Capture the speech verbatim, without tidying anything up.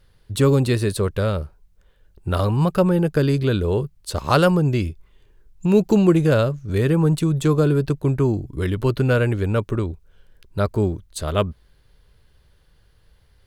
ఉద్యోగం చేసే చోట నమ్మకమైన కలీగ్లలో చాలా మంది మూకుమ్మడిగా వేరే మంచి ఉద్యోగాలు వెతుక్కుంటూ వెళ్లిపోతున్నారని విన్నప్పుడు నాకు చాలా బాధేసింది.